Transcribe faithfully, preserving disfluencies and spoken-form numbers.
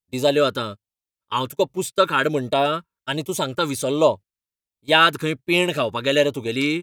जाल्यो आतां. हांव तुका पुस्तक हाड म्हणटां आनी तूं सांगता विसरलों. याद खंय पेंड खावपा गेल्या रे तुगेली?